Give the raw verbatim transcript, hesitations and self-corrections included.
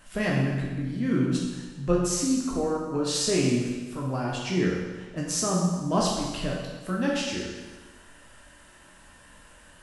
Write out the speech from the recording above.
famine could be used, but seed corn was saved from last year, and some must be kept for next year.